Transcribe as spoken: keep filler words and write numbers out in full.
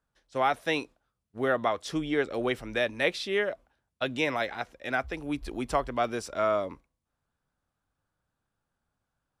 So I think we're about two years away from that. Next year, again, like I th- and I think we t- we talked about this. Um,